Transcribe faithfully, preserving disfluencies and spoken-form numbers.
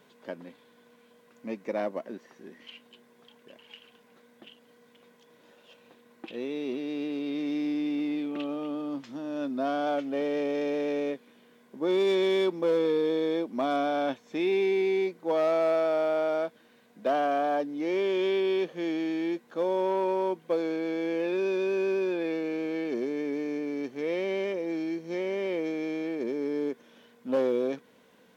Carne. May graba. Yeah. Hey, nane, bơ mơ mà si qua, đà như hư cô bơ hê hê lệ